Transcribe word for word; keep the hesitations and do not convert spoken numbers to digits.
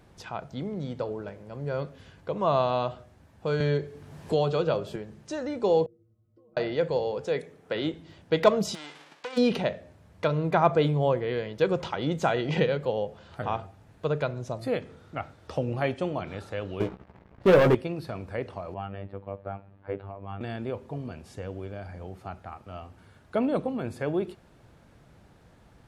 查點二到零咁樣，咁啊去過咗就算。即係呢個係一個即係比比今次悲劇更加悲哀嘅一樣嘢，即係一個體制嘅一個嚇、啊、不得更新。即係嗱，同係中國人嘅社會，即係我哋經常睇台灣咧，就覺得喺台灣咧呢個公民社會咧係好發達啦。咁呢個公民社會